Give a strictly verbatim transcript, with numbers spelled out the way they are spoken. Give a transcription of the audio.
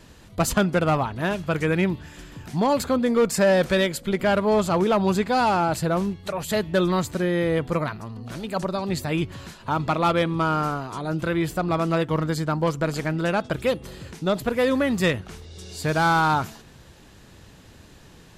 passant per davant, eh? Perquè tenim molts continguts eh, per explicar-vos. Avui la música serà un trosset del nostre programa, una mica protagonista. Ahir en parlàvem eh, a l'entrevista amb la banda de cornetes i tambors Verge Candelera. Per què? Doncs perquè diumenge serà